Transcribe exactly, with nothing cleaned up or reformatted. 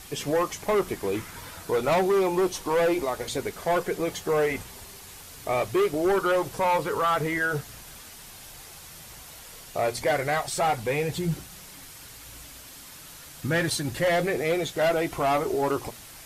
This works perfectly. Well, no room looks great. Like I said, the carpet looks great. Uh, big wardrobe closet right here. Uh, it's got an outside vanity, medicine cabinet, and it's got a private water